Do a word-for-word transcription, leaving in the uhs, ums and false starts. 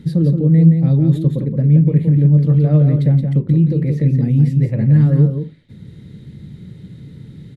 eso lo ponen a gusto, porque también, por ejemplo, en otros lados le echan choclito, que es el maíz desgranado,